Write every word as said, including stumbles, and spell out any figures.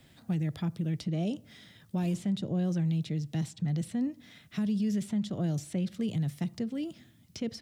why they're popular today, why essential oils are nature's best medicine, how to use essential oils safely and effectively, tips